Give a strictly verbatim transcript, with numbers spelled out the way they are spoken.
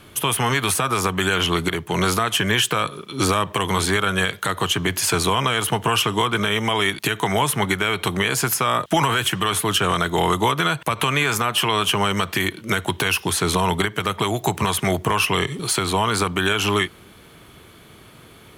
Što smo mi do sada zabilježili gripu ne znači ništa za prognoziranje kako će biti sezona, jer smo prošle godine imali tijekom osmog i devetog mjeseca puno veći broj slučajeva nego ove godine, pa to nije značilo da ćemo imati neku tešku sezonu gripe. Dakle, ukupno smo u prošloj sezoni zabilježili